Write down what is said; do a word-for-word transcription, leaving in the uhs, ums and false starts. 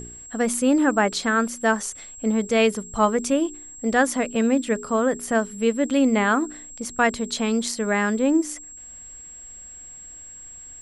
Have I seen her by chance thus in her days of poverty? And does her image recall itself vividly now, despite her changed surroundings?